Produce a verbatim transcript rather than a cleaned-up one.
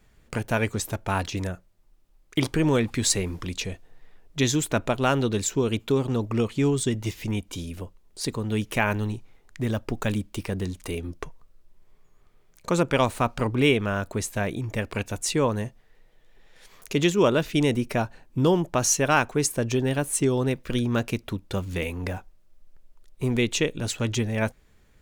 interpretare questa pagina. Il primo è il più semplice. Gesù sta parlando del suo ritorno glorioso e definitivo, secondo i canoni dell'apocalittica del tempo. Cosa però fa problema a questa interpretazione? Che Gesù alla fine dica «non passerà questa generazione prima che tutto avvenga». Invece la sua generazione